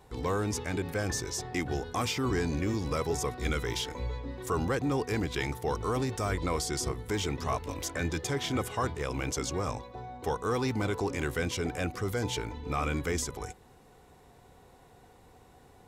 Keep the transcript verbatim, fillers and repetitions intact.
learns and advances, it will usher in new levels of innovation. From retinal imaging for early diagnosis of vision problems and detection of heart ailments as well, for early medical intervention and prevention non-invasively.